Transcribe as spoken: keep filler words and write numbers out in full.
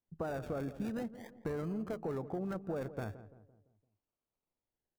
para su aljibe, pero nunca colocó una puerta.